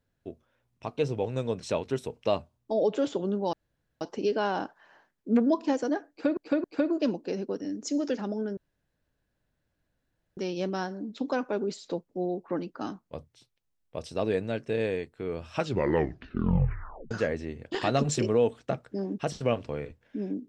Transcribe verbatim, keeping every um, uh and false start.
뭐, 밖에서 먹는 건 진짜 어쩔 수 없다. 어, 어쩔 수 없는 것 같아. 얘가 못 먹게 하잖아? 결국, 결국, 결국엔 먹게 되거든. 친구들 다 먹는데 얘만 손가락 빨고 있을 수도 없고, 그러니까. 맞지. 맞지. 나도 옛날 때 그 하지 말라고. 뭔지 알지? 그치? 반항심으로 딱 응, 하지 말면 더해. 응.